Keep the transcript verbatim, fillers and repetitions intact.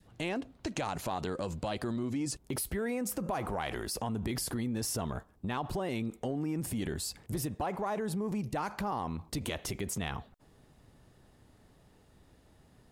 And the godfather of biker movies. Experience The Bike Riders on the big screen this summer. Now playing only in theaters. Visit bike riders movie dot com to get tickets now.